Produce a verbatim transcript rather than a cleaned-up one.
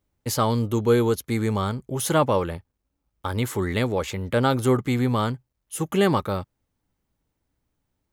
सावन दुबय वचपी विमान उसरां पावलें, आनी फुडलें वॉशिंग्टनाक जोडपी विमान चुकलें म्हाका.